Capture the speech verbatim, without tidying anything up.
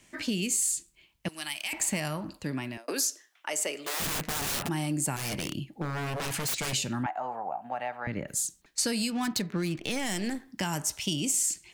peace. And when I exhale through my nose, I say, Lord, I brought my anxiety or my frustration or my overwhelm, whatever it is. So you want to breathe in God's peace